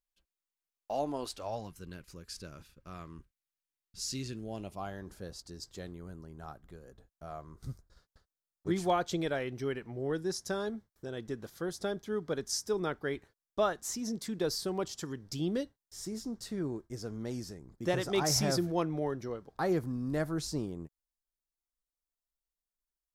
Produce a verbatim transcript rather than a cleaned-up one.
almost all of the Netflix stuff. Um, season one of Iron Fist is genuinely not good. Um, which... Rewatching it, I enjoyed it more this time than I did the first time through, but it's still not great. But season two does so much to redeem it. Season two is amazing. That it makes I season have, one more enjoyable. I have never seen